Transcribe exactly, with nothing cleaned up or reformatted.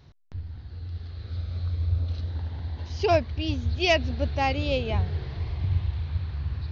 Все, пиздец, батарея.